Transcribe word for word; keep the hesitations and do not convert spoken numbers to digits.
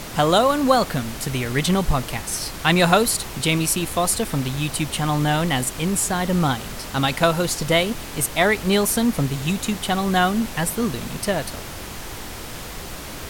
Hello and welcome to the Original Podcast. I'm your host, Jamie C. Foster from the YouTube channel known as Inside a Mind, and my co-host today is Eric Nielsen from the YouTube channel known as The Looney Turtle.